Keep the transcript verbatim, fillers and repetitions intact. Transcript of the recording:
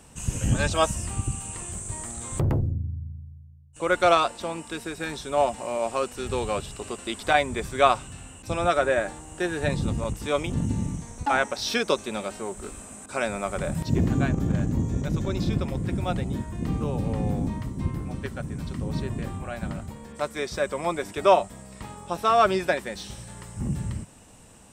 お願いします。これからチョンテセ選手のハウツー動画をちょっと撮っていきたいんですが、その中でテセ選手のその強み、あやっぱシュートっていうのがすごく彼の中で意識高いので、そこにシュート持っていくまでにどう持っていくかっていうのをちょっと教えてもらいながら撮影したいと思うんですけど、パサーは水谷選手。